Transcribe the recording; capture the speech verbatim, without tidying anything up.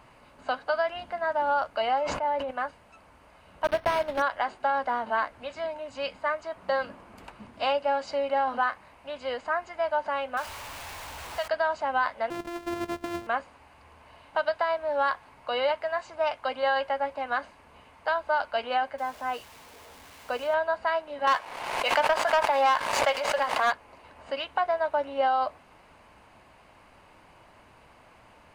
ソフトドリンクなどをご用意しております。パブタイムのラストオーダーはにじゅうにじさんじゅっぷん、営業終了はにじゅうさんじでございます。食堂車はななます。パブタイムはご予約なしでご利用いただけます。どうぞご利用ください。ご利用の際には浴衣姿や下着姿、スリッパでのご利用